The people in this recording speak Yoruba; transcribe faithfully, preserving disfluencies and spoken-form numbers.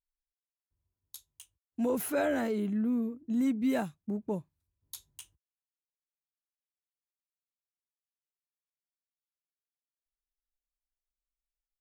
Mo fẹ́ràn ìlú Libya púpọ̀.